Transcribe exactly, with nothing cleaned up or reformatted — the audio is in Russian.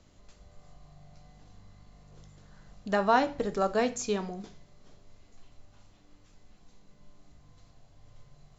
давай предлагай тему